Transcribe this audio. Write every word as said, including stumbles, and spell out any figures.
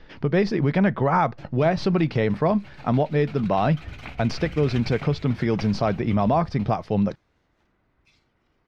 But basically, we're going to grab where somebody came from and what made them buy and stick those into custom fields inside the email marketing platform that